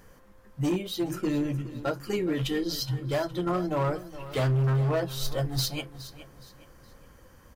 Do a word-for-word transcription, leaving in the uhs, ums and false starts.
These include Buckley Ridges, Dandenong North, Dandenong West, and the Saint